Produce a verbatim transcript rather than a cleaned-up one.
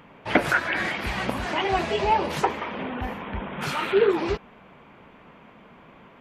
Dale, Martín,